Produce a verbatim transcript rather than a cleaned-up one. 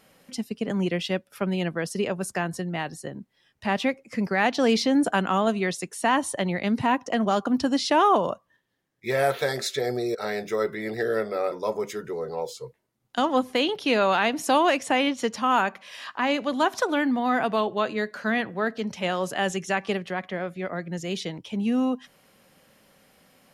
Certificate in Leadership from the University of Wisconsin-Madison. Patrick, congratulations on all of your success and your impact, and welcome to the show. Yeah, thanks, Jamie. I enjoy being here, and I uh, love what you're doing also. Oh, well, thank you. I'm so excited to talk. I would love to learn more about what your current work entails as executive director of your organization. Can you